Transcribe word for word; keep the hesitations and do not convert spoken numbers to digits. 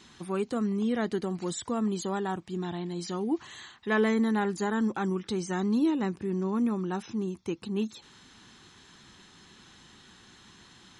Vao eto amin'ny Radio Don Bosco amin'izao alarobia maraina izao, lalaina naljara no anolotra izany Alain Pruneau ny ao amin'ny lafiny teknika.